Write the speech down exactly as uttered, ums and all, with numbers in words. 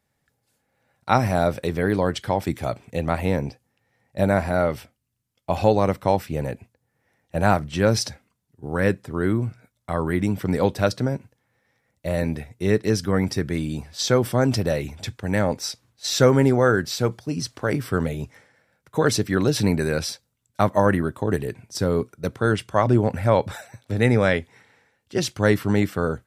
I have a very large coffee cup in my hand, and I have a whole lot of coffee in it. And I've just read through our reading from the Old Testament, and it is going to be so fun today to pronounce so many words. So please pray for me. Of course, if you're listening to this, I've already recorded it, so the prayers probably won't help. But anyway, just pray for me for